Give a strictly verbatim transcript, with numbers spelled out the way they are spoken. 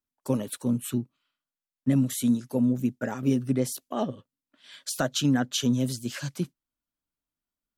Konec konců nemusí nikomu vyprávět, kde spal. Stačí nadšeně vzdychat